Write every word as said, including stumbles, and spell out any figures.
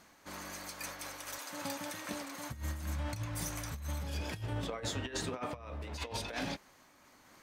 So I suggest to have a big saucepan